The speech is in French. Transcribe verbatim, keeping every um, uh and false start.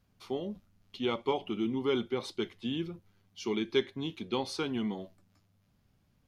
Fonds qui apporte de nouvelles perspectives sur les techniques d'enseignement.